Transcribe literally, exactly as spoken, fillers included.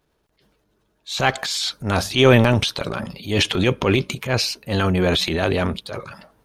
Sachs nació en Ámsterdam y estudió políticas en la Universidad de Ámsterdam.